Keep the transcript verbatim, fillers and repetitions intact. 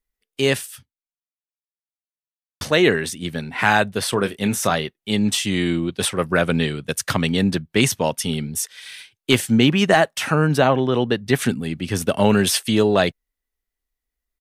if players even had the sort of insight into the sort of revenue that's coming into baseball teams, if maybe that turns out a little bit differently because the owners feel like